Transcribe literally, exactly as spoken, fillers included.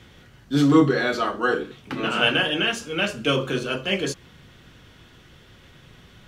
just a little bit as I read it. You know nah, and, that, and that's and that's dope because I think it's